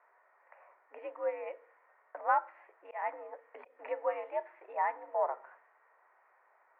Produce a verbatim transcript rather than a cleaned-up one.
Григорий Лепс и Ани, Григорий Лепс и Ани Лорак.